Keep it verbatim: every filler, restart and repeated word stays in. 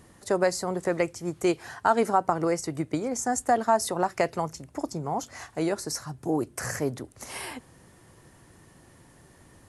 La perturbation de faible activité arrivera par l'ouest du pays. Elle s'installera sur l'arc atlantique pour dimanche. Ailleurs, ce sera beau et très doux.